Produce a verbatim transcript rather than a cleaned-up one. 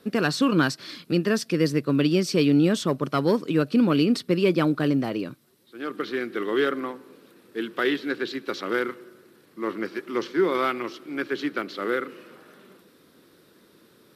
a las urnas, mientras que desde Convergencia y Unión su portavoz, Joaquín Molins, pedía ya un calendario. Señor presidente del Gobierno, el país necesita saber, los, los ciudadanos necesitan saber